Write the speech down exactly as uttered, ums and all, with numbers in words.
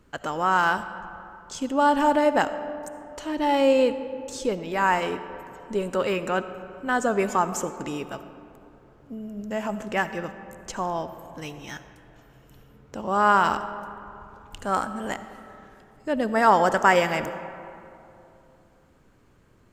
แต่ว่าคิดว่าถ้าได้แบบถ้าได้เขียนนิยายเลี้ยงตัวเองก็น่าจะมีความสุขดีแบบได้ทำทุกอย่างที่แบบชอบอะไรเงี้ยแต่ว่าก็นั่นแหละก็นึกไม่ออกว่าจะไปยังไงแบบ